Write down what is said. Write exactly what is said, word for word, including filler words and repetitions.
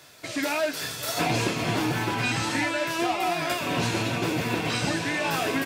You guys. See you next time.